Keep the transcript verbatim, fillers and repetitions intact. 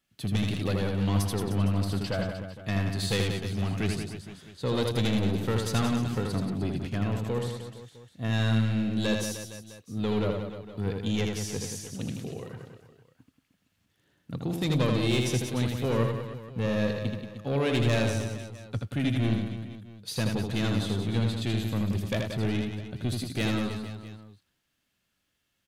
to make it like a master, one master track, and to save it as one preset. So let's begin with the first sound. The first sound will be the piano, of course. And let's load up the E X S twenty-four. The cool thing about the E X S twenty-four, that it already has a pretty good sample piano, so we're going to choose from the factory acoustic pianos.